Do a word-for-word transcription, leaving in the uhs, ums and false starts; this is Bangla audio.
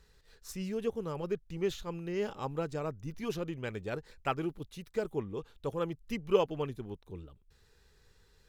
সিইও যখন আমাদের টিমের সামনে আমরা যারা দ্বিতীয় সারির ম্যানেজার তাদের ওপর চিৎকার করল, তখন আমি তীব্র অপমানিত বোধ করলাম।